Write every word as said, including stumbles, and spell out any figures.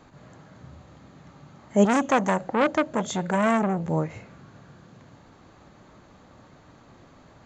рита дакота поджигая любовь